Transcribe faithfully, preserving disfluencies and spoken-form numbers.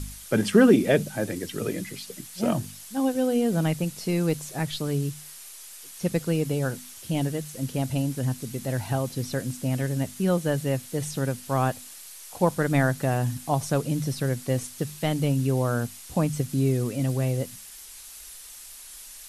but it's really, it, I think it's really interesting. So yeah. No, it really is. And I think too, it's actually, typically they are candidates and campaigns that have to be, that are held to a certain standard. And it feels as if this sort of brought corporate America also into sort of this defending your points of view in a way that